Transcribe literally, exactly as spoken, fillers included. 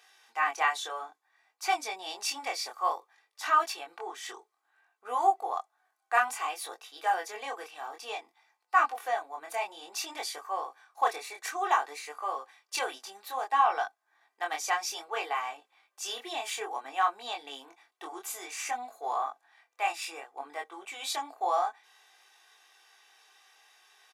大家说，趁着年轻的时候超前部署，如果刚才所提到的这六个条件，大部分我们在年轻的时候或者是初老的时候就已经做到了，那么相信未来，即便是我们要面临独自生活，但是我们的独居生活